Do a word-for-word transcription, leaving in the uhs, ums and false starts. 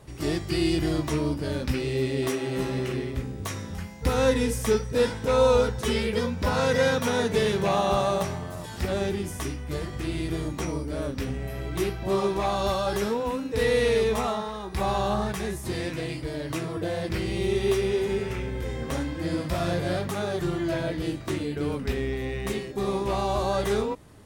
திருமுகமே பரிசுத்தர் போற்றிடும் பரமதேவா தரிசிக்க திருமுகமே இப்போ வாரும் தேவா வான சேனைகளுடனே வந்து வரமருள் அளித்திடுவே இப்போ வாரும்